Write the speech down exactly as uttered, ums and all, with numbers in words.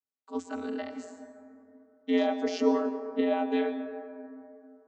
Cósame less. Yeah, for sure. Yeah, there.